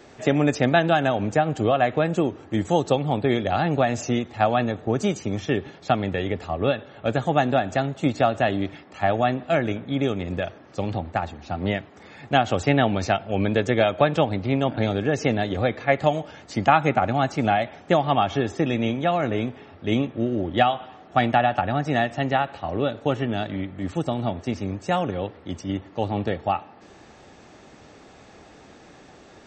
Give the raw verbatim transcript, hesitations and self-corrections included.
节目的前半段呢，我们将主要来关注吕副总统对于两岸关系、台湾的国际情势上面的一个讨论，而在后半段将聚焦在于台湾二零一六年的总统大选上面。那首先呢，我们想我们的这个观众和听众朋友的热线呢也会开通，请大家可以打电话进来，电话号码是四零零一二零零五五一，欢迎大家打电话进来参加讨论，或是呢与吕副总统进行交流以及沟通对话。